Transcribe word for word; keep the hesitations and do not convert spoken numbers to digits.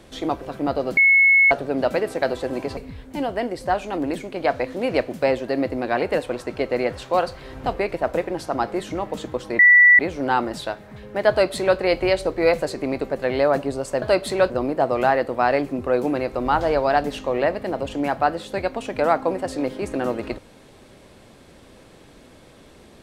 σχήμα που θα χρηματοδοτήσει του εβδομήντα πέντε τοις εκατό της εθνικής, ενώ δεν διστάζουν να μιλήσουν και για παιχνίδια που παίζονται με τη μεγαλύτερη ασφαλιστική εταιρεία της χώρας, τα οποία και θα πρέπει να σταματήσουν όπως υποστηρίζουν άμεσα. Μετά το υψηλό τριετία στο οποίο έφτασε η τιμή του πετρελαίου, αγγίζοντας τα το υψηλό εβδομήντα δολάρια το βαρέλι την προηγούμενη εβδομάδα, η αγορά δυσκολεύεται να δώσει μια απάντηση στο για πόσο καιρό ακόμη θα συνεχίσει την ανωδική του.